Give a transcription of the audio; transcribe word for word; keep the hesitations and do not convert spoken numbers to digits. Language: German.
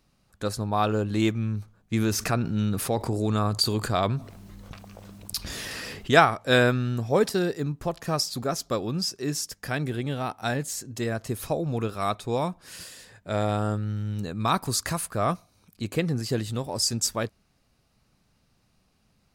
das normale Leben, wie wir es kannten, vor Corona zurückhaben. Ja, ähm, heute im Podcast zu Gast bei uns ist kein geringerer als der T V-Moderator ähm, Markus Kafka. Ihr kennt ihn sicherlich noch aus den zwei